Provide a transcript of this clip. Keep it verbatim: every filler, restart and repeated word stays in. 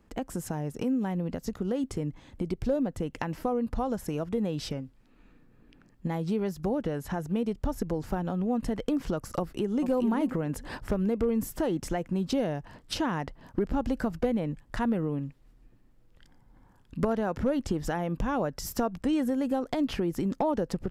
exercise in line with articulating the diplomatic and foreign policy of the nation. Nigeria's borders has made it possible for an unwanted influx of illegal of migrants from neighboring states like Niger, Chad, Republic of Benin, Cameroon. Border operatives are empowered to stop these illegal entries in order to protect